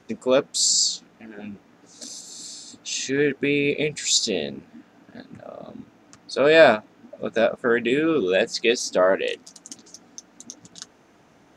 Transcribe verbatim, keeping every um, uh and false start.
clips, and should be interesting. And um, so yeah, without further ado, let's get started.